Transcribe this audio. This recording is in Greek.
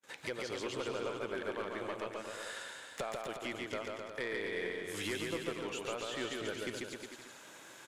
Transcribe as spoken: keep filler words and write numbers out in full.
Για να σας δώσω να καταλάβετε μερικά παραδείγματα, τα αυτοκίνητα ε, βγαίνουν από το εργοστάσιο στην αρχή της